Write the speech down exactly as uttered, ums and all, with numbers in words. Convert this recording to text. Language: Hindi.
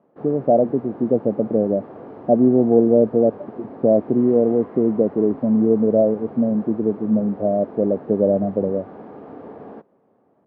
वो सारा कुछ उसी का सेटअप रहेगा। अभी वो बोल रहा है थोड़ा चौकरी और वो स्टेज डेकोरेशन, ये मेरा उसमें इंटीग्रेटेड नहीं था, आपको अलग से कराना पड़ेगा।